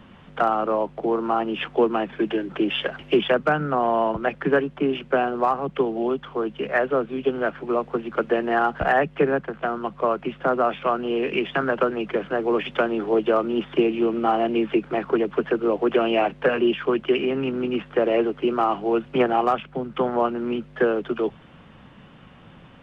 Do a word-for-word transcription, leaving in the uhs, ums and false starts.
a kormány és a kormányfő döntése. És ebben a megközelítésben várható volt, hogy ez az ügy, amivel foglalkozik a dé en á, elkerülhetetlen annak a tisztázásra, és nem lehet adni ezt megvalósítani, hogy a minisztériumnál nem nézzék meg, hogy a procedúra hogyan járt el, és hogy én, mint miniszter, ez a témához milyen állásponton van, mit tudok